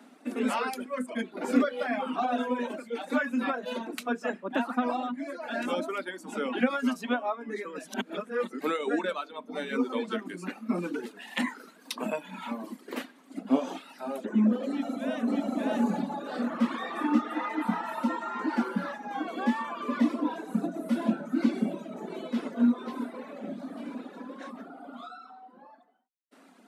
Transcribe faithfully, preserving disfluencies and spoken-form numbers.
어땠어? 아, 졸라 재밌었어요. 이러면서 집에 가면 되겠네. 오늘 올해 마지막 공연이었는데 너무 재밌겠어요.